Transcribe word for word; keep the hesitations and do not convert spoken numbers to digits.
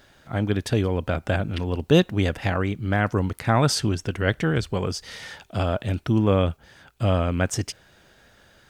I'm going to tell you all about that in a little bit. We have Harry Mavromichalis, who is the director, as well as uh, Anthula uh, Matsiti.